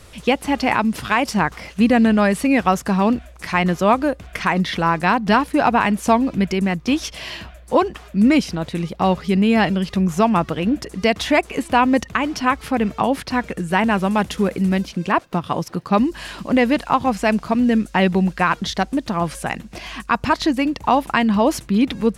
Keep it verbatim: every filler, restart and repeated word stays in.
Jetzt hätte er am Freitag wieder eine neue Single rausgehauen. Keine Sorge, kein Schlager, dafür aber ein Song, mit dem er dich und mich natürlich auch hier näher in Richtung Sommer bringt. Der Track ist damit einen Tag vor dem Auftakt seiner Sommertour in Mönchengladbach rausgekommen und er wird auch auf seinem kommenden Album Gartenstadt mit drauf sein. Apache singt auf einen Housebeat, wo